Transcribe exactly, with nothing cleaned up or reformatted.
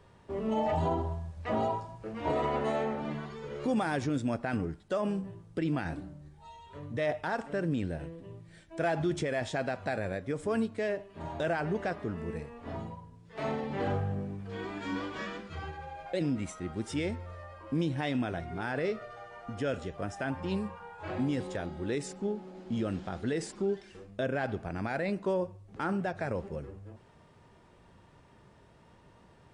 Cum a ajuns motanul Tom primar, de Arthur Miller. Traducerea și adaptarea radiofonică Raluca Tulbure. În distribuție Mihai Mălai Mare, George Constantin, Mircea Albulescu, Ion Pavlescu, Radu Panamarenko, Anda Caropol.